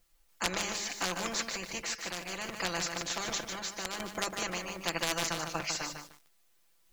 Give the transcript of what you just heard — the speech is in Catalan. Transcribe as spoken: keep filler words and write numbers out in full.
A més, alguns crítics cregueren que les cançons no estaven pròpiament integrades a la farsa.